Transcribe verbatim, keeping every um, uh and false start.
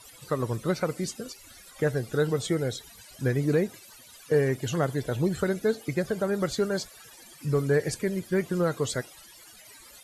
Estando con tres artistas que hacen tres versiones de Nick Drake, eh, que son artistas muy diferentes y que hacen también versiones donde es que Nick Drake tiene una cosa.